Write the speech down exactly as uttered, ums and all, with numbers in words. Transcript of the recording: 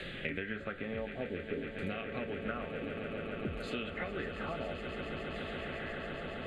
Like, they're just like any old public, but not public knowledge. So there's probably a tunnel